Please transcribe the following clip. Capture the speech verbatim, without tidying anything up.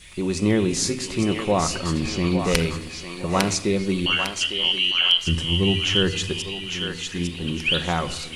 It was nearly sixteen o'clock on the same day, the last day of the year, into the little church that church beneath her house.